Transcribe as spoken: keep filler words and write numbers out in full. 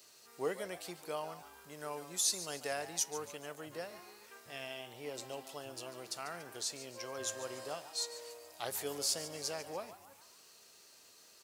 We're going to keep going. You know, you see my dad, he's working every day. And he has no plans on retiring because he enjoys what he does. I feel the same exact way.